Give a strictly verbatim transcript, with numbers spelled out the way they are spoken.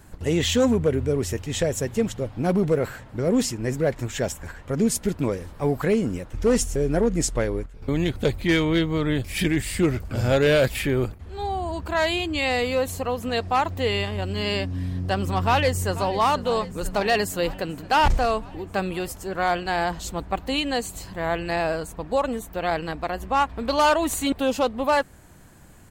А еще выборы в Беларуси отличаются тем, что на выборах в Беларуси, на избирательных участках, продают спиртное, а в Украине нет. То есть народ не спаивает. У них такие выборы чересчур горячие. Ну, в Украине есть разные партии, они там змагались за владу, выставляли своих кандидатов, там есть реальная шматпартийность, реальное спаборництво, реальная борьба. В Беларуси то, что отбывает.